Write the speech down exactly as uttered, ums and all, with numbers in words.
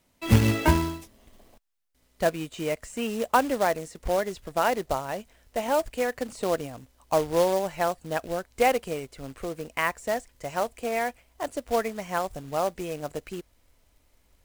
W G X C underwriting support is provided by the Healthcare Consortium, a rural health network dedicated to improving access to health care and supporting the health and well-being of the people.